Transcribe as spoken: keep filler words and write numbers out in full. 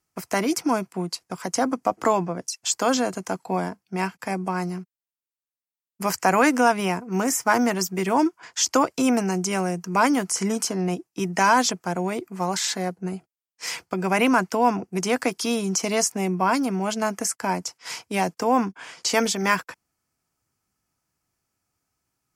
повторить мой путь, то хотя бы попробовать, что же это такое мягкая баня. Во второй главе мы с вами разберем, что именно делает баню целительной и даже порой волшебной. Поговорим о том, где какие интересные бани можно отыскать, и о том, чем же мягкая